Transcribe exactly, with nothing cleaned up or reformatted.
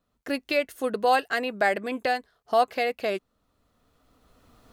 cricket, football आनी badminton हो खेळ खेळ